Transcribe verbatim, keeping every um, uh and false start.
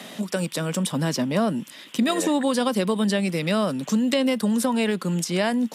한국당 입장을 좀 전하자면 김명수 네. 후보자가 대법원장이 되면 군대 내 동성애를 금지한